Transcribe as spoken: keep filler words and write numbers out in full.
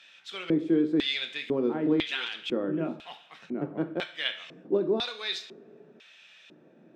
Sort of make sure it's, you're going to take one of the plagiarism charges. No. No. Okay. Look, a lot of ways.